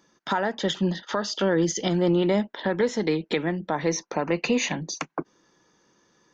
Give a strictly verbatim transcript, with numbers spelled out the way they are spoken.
politicians for stories and the needed publicity given by his publications.